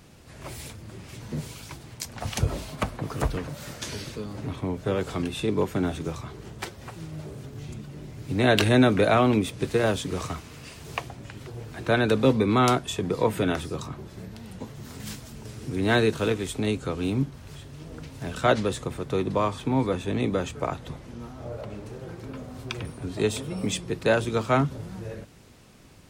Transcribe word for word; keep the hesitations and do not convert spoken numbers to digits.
בוקר טוב. אנחנו בפרק חמישי באופן ההשגחה. הנה עד הנה בארנו משפטי ההשגחה. עתה נדבר במה שבאופן ההשגחה. ועניין זה יתחלק לשני עיקרים, האחד בהשקפתו יתברך שמו והשני בהשפעתו. אז יש משפטי ההשגחה